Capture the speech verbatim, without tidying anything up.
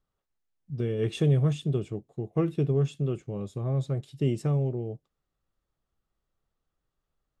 네, 액션이 훨씬 더 좋고 퀄리티도 훨씬 더 좋아서 항상 기대 이상으로